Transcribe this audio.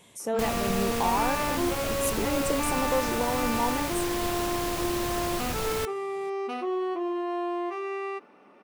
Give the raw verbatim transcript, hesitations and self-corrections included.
so that when you are kind of experiencing some of those lower moments,